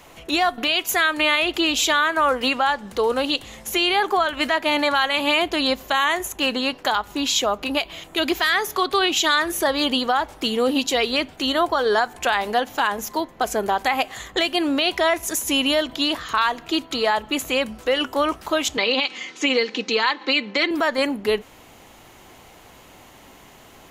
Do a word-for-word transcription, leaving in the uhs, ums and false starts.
ये अपडेट सामने आई कि ईशान और रीवा दोनों ही सीरियल को अलविदा कहने वाले हैं, तो ये फैंस के लिए काफी शॉकिंग है, क्योंकि फैंस को तो ईशान, सभी, रीवा तीनों ही चाहिए। तीनों को लव ट्रायंगल फैंस को पसंद आता है, लेकिन मेकर्स सीरियल की हाल की टीआरपी से बिल्कुल खुश नहीं है। सीरियल की टीआरपी दिन ब दिन गिर